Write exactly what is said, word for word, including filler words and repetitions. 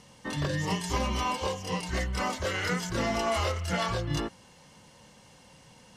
Son solo dos gotitas de escarcha.